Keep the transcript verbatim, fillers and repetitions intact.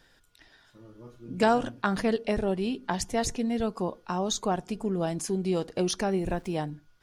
Gaur Angel Errori asteazkeneroko ahozko artikulua entzun diot Euskadi Irratian.